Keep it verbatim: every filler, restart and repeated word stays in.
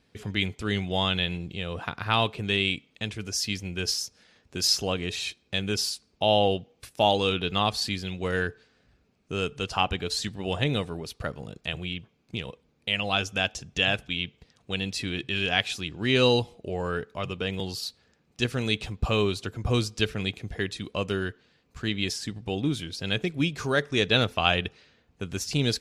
from being three and one, and you know how, how can they enter the season this this sluggish? And this all followed an off season where the the topic of Super Bowl hangover was prevalent, and we you know analyzed that to death. We went into it, is it actually real, or are the Bengals differently composed or composed differently compared to other previous Super Bowl losers? And I think we correctly identified that this team is